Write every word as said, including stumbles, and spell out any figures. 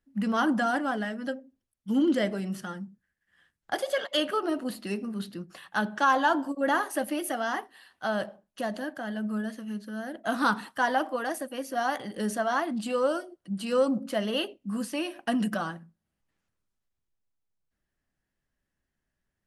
दिमागदार वाला है, मतलब घूम जाए कोई इंसान। अच्छा चलो एक और मैं पूछती हूँ, एक मैं पूछती हूँ। अ, काला घोड़ा सफेद सवार। अ, क्या था? काला घोड़ा सफेद सवार, अ, हाँ, काला घोड़ा सफेद सवार, अ, सवार जो जो चले घुसे अंधकार।